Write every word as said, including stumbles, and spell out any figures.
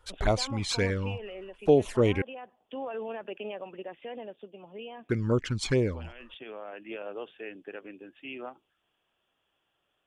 passenger sale, full freighter. In Merchants Hale.